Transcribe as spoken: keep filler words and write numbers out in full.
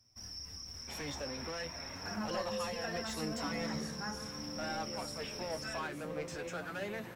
Freestone in grey. Another high-end Michelin tyre, uh, approximately four to five millimetres of tread remaining.